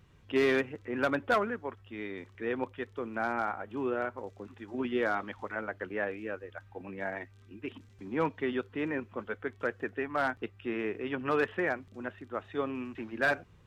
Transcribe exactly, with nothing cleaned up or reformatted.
que es lamentable porque creemos que esto nada ayuda o contribuye a mejorar la calidad de vida de las comunidades indígenas. La opinión que ellos tienen con respecto a este tema es que ellos no desean una situación similar